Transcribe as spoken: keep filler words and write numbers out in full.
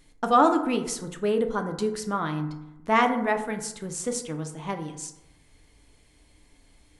Of all the griefs which weighed upon the Duke's mind, that in reference to his sister was the heaviest.